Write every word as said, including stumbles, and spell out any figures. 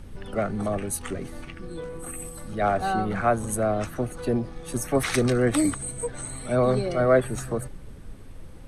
grandmother's place. Yes. Yeah, she um, has uh, fourth gen. She's fourth generation. my, yes. my wife is fourth.